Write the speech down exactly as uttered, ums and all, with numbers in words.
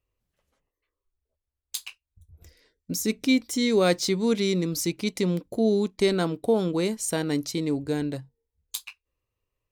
Msikiti wa Chiburi ni msikiti mkuu tena mkongwe sana nchini Uganda.